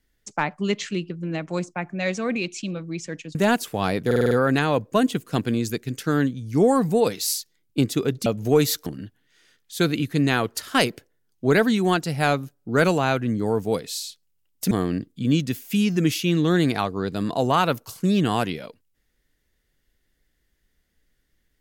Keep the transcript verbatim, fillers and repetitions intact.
back, literally give them their voice back. And there's already a team of researchers. That's why there are now a bunch of companies that can turn your voice into a, a voice clone so that you can now type whatever you want to have read aloud in your voice. To clone, you need to feed the machine learning algorithm a lot of clean audio.